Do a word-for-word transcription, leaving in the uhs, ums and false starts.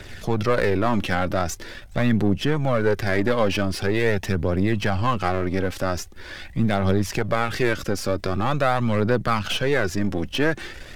خود را اعلام کرده است و این بودجه مورد تایید آژانس‌های اعتباری جهان قرار گرفته است. این در حالی است که برخی اقتصاددانان در مورد بخش‌هایی از این بودجه